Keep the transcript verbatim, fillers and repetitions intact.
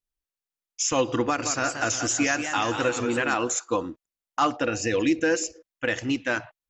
Sol trobar-se associat a altres minerals com: altres zeolites, prehnita,